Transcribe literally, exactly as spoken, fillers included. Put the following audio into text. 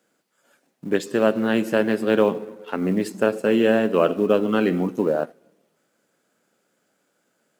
Beste bat nahi izanez gero, administratzailea edo arduraduna limurtu behar.